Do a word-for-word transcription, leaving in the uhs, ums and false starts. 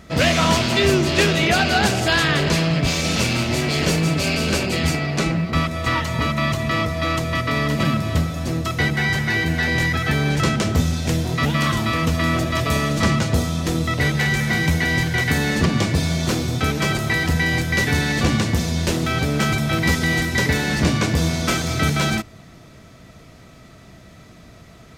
Break on through to the other side.